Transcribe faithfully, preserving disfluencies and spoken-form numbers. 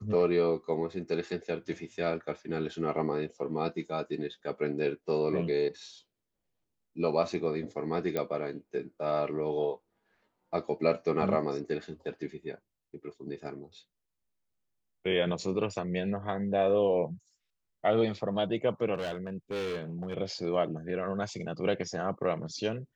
Ujú. laboratorio, como es inteligencia artificial, que al final es una rama de informática, tienes que aprender todo lo Sí, que es lo básico de informática para intentar luego acoplarte a una a rama de inteligencia artificial y profundizar más. sí, a nosotros también nos han dado algo de informática, pero realmente muy residual. Nos dieron una asignatura que se llama programación